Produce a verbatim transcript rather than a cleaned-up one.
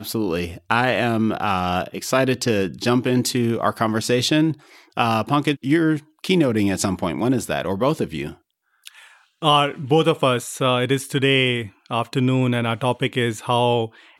Absolutely. I am uh, excited to jump into our conversation. Uh, Pankaj, you're keynoting at some point. When is that? Or both of you? Uh, both of us. Uh, it is today afternoon, and our topic is how